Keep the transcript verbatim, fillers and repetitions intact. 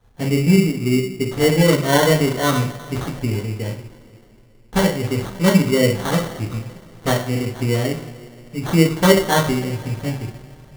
and immediately the table and all that is on it disappeared again. That is a splendid way of housekeeping, that little creature, and she is quite happy and contented.